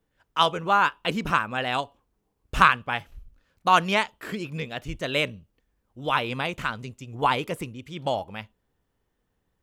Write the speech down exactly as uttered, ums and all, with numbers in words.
เอาเป็นว่าไอ้ที่ผ่านมาแล้วผ่านไปตอนเนี้ยคืออีกหนึ่งอาทิตย์จะเล่นไหวไหมถามจริงๆไหวกับสิ่งที่พี่บอกไหม